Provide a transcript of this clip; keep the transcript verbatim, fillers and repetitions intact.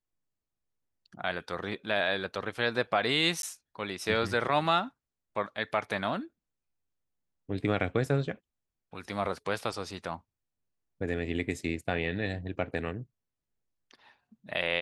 Ah, la Torre, la, la Torre Eiffel de París, Coliseos Ujú. de Roma, por, el Partenón. Última respuesta, socio. Última respuesta, Sosito. Pues déjeme decirle que sí, está bien, es el Partenón.